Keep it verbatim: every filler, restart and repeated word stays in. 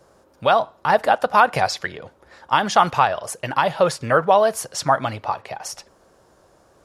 Well, I've got the podcast for you. I'm Sean Pyles, and I host NerdWallet's Smart Money Podcast.